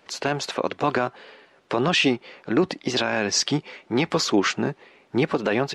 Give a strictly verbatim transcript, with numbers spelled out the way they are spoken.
Odstępstwo od Boga ponosi lud izraelski, nieposłuszny, nie poddający